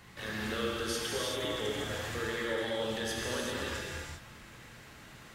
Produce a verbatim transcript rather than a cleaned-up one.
And notice twelve people.